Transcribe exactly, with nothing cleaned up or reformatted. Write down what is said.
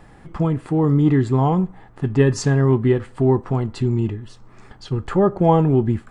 zero point four meters long, the dead center will be at four point two meters. So torque one will be